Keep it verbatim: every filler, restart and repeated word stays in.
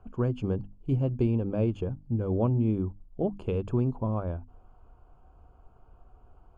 What regiment he had been a major no one knew, or cared to inquire.